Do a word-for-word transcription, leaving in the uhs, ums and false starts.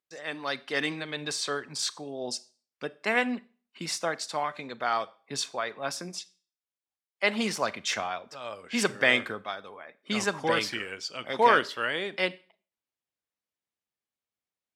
and like getting them into certain schools. But then he starts talking about his flight lessons. And he's like a child. Oh, he's sure. a banker, by the way. He's oh, a banker. Of course he is. Of okay? course, right? And